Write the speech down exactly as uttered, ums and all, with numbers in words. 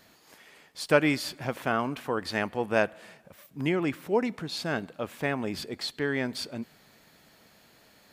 Studies have found, for example, that nearly forty percent of families experience an